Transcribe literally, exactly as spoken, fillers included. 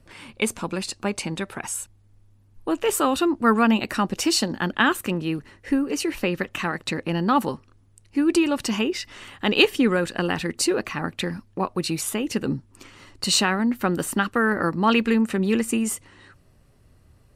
is published by Tinder Press. Well, this autumn we're running a competition and asking you, who is your favourite character in a novel? Who do you love to hate? And if you wrote a letter to a character, what would you say to them? To Sharon from The Snapper or Molly Bloom from Ulysses?